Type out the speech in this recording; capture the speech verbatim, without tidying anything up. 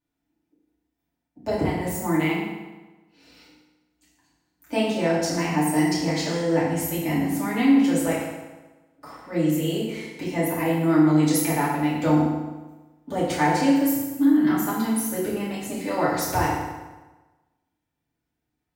But then this morning, thank you to my husband. He actually let me sleep in this morning, which was like crazy because I normally just get up and I don't like try to because I don't know, sometimes sleeping in makes me feel worse. But